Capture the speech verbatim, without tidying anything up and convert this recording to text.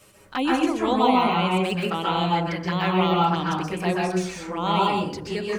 I used, I used to roll my eyes, make fun of, and deny rom-coms because I was trying to be a